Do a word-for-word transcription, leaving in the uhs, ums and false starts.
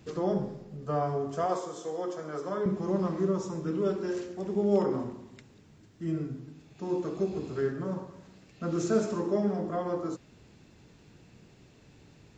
To, da v času soočanja z novim koronavirusom delujete odgovorno in to tako kot vedno, nad vse strokovno upravljate